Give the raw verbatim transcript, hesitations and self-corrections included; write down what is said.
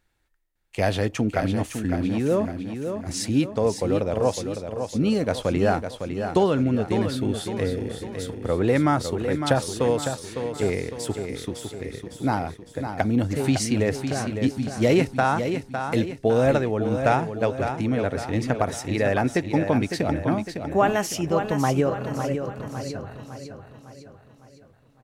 que haya hecho un camino fluido, así, todo color de rosa, ni de casualidad. Todo el mundo tiene sus, eh, sus problemas, sus rechazos, eh, sus, sus eh, nada, caminos difíciles. Y, y ahí está el poder de voluntad, la autoestima y la resiliencia para seguir adelante con convicciones, ¿no? ¿Cuál ha sido tu mayor, tu mayor, tu mayor?